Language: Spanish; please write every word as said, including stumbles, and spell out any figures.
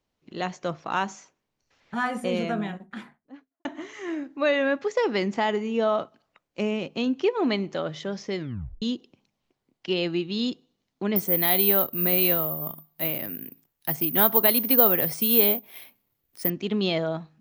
Last of Us. Ay, sí, yo Em, también. bueno, me puse a pensar, digo, eh, ¿en qué momento yo sentí que viví un escenario medio em, así, no apocalíptico, pero sí de sentir miedo?